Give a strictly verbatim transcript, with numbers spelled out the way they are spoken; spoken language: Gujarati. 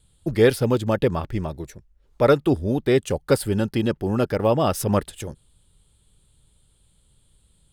હું ગેરસમજ માટે માફી માંગુ છું, પરંતુ હું તે ચોક્કસ વિનંતીને પૂર્ણ કરવામાં અસમર્થ છું.